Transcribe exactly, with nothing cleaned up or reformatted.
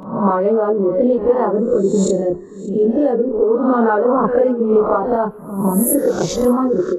மழையால் எத்தனை பேர் அவதிப்படுகின்றனர் என்று அதில் போதுமான அளவு அக்கறை பார்த்தா மனசுக்கு கஷ்டமா இருக்கு.